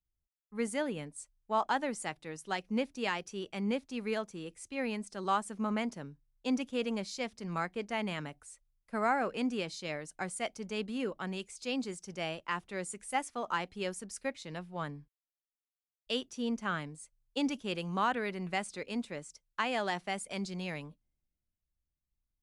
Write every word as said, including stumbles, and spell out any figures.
resilience, while other sectors like Nifty I T and Nifty Realty experienced a loss of momentum, indicating a shift in market dynamics. Kararo India shares are set to debut on the exchanges today after a successful I P O subscription of one point one eight times, indicating moderate investor interest. I L F S Engineering